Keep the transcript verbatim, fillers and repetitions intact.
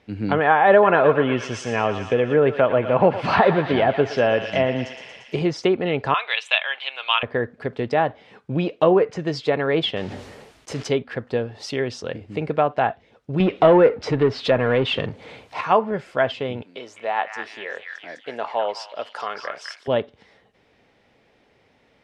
Mm-hmm. I mean, I don't want to overuse this analogy, but it really felt like the whole vibe of the episode. And his statement in Congress that earned him the moniker Crypto Dad, we owe it to this generation to take crypto seriously. Mm-hmm. Think about that. We owe it to this generation. How refreshing is that to hear in the halls of Congress? Like,